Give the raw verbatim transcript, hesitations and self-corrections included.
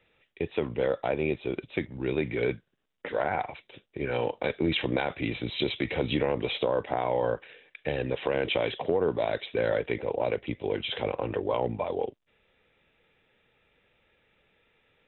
it's a very, I think it's a, it's a really good draft, you know, at least from that piece. It's just because you don't have the star power and the franchise quarterbacks there. I think a lot of people are just kind of underwhelmed by what.